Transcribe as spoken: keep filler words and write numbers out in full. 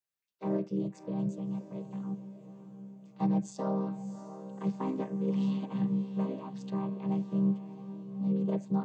directly experiencing it right now. And it's so, I find that really um, very abstract, and I think maybe that's not